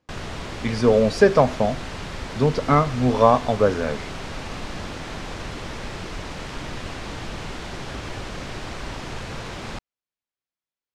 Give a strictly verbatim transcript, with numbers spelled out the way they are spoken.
Ils auront sept enfants, dont un mourra en bas âge.